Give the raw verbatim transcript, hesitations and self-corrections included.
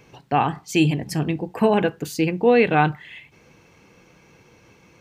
siihen, että se on niin kuin koodattu siihen koiraan.